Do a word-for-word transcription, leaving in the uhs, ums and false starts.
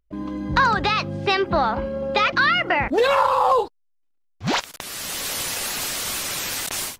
Oh, that's simple. That's Arbor. No!